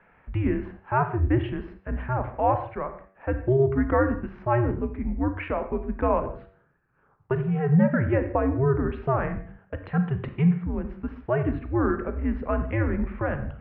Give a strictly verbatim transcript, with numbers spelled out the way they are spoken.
Diaz, half ambitious and half awestruck, had old regarded the silent-looking workshop of the gods, but he had never yet by word or sign attempted to influence the slightest word of his unerring friend.